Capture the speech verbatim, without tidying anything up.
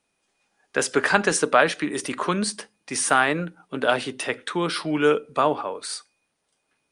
Das bekannteste Beispiel ist die Kunst-, Design- und Architekturschule Bauhaus.